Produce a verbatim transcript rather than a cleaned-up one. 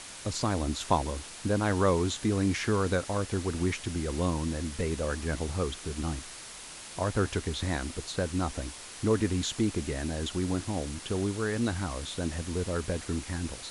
A silence followed, then I rose, feeling sure that Arthur would wish to be alone, and bade our gentle host good night. Arthur took his hand but said nothing, nor did he speak again as we went home till we were in the house and had lit our bedroom candles.